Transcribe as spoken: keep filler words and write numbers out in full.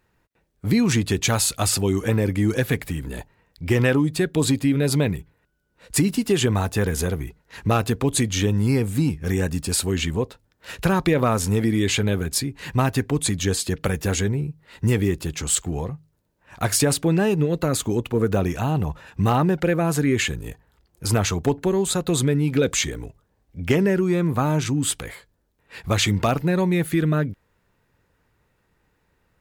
Využite čas a svoju energiu efektívne. Generujte pozitívne zmeny. Cítite, že máte rezervy? Máte pocit, že nie vy riadite svoj život? Trápia vás nevyriešené veci? Máte pocit, že ste preťažení? Neviete, čo skôr? Ak ste aspoň na jednu otázku odpovedali áno, máme pre vás riešenie. S našou podporou sa to zmení k lepšiemu. Generujem váš úspech. Vašim partnerom je firma